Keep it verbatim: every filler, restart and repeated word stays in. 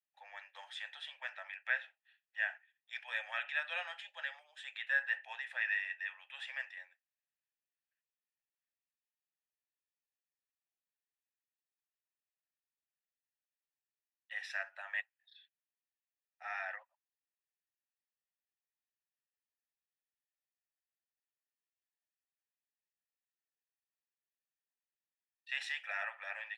como en doscientos cincuenta mil pesos, ya. Y podemos alquilar toda la noche y ponemos musiquita de Spotify, de, de Bluetooth, ¿sí me entiendes? Exactamente. Claro. Sí, sí, claro, claro,